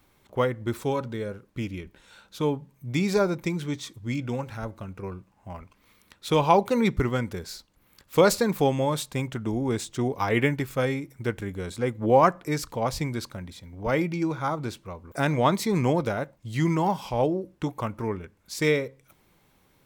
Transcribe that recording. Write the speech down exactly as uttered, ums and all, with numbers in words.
quite before their period. So these are the things which we don't have control on. So how can we prevent this? First and foremost thing to do is to identify the triggers. Like, what is causing this condition? Why do you have this problem? And once you know that, you know how to control it. Say,